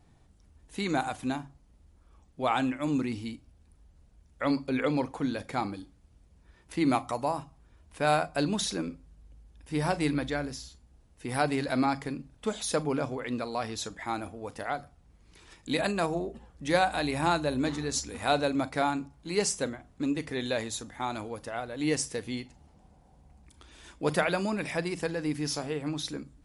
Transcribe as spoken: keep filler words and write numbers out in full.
فيما أفنى وعن عمره العمر كله كامل فيما قضاه. فالمسلم في هذه المجالس في هذه الأماكن تحسب له عند الله سبحانه وتعالى، لأنه جاء لهذا المجلس لهذا المكان ليستمع من ذكر الله سبحانه وتعالى ليستفيد. وتعلمون الحديث الذي في صحيح مسلم